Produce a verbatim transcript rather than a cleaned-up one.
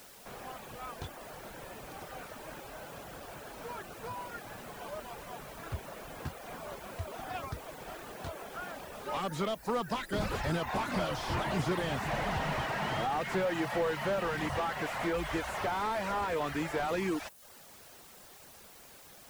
Lobs it up for Ibaka, and Ibaka slams it in. I'll tell you, for a veteran, Ibaka still gets sky high on these alley-oops.